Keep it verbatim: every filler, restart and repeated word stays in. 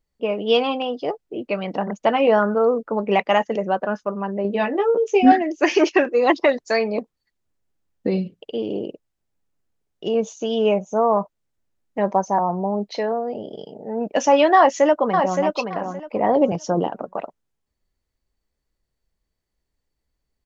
que vienen ellos y que mientras me están ayudando, como que la cara se les va transformando y yo, no, sigan el sueño, sigan el sueño. Sí. Y, y sí, eso me pasaba mucho y, o sea, yo una vez se lo comenté a una chica que era de Venezuela, recuerdo.